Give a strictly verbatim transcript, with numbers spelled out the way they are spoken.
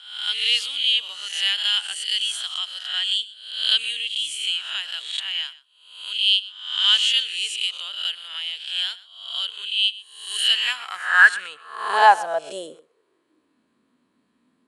انگریزوں نے بہت زیادہ عسکری ثقافت والی کمیونٹی سے فائدہ اٹھایا، انہیں مارشل ریس کے طور پر نمایاں کیا اور انہیں مسلح افواج میں ملازمت دی۔